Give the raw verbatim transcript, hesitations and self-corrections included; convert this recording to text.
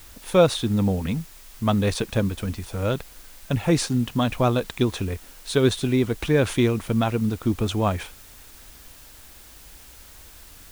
first in the morning, Monday, September twenty-third, and hastened my toilette guiltily, so as to leave a clear field for Madame the Cooper's wife.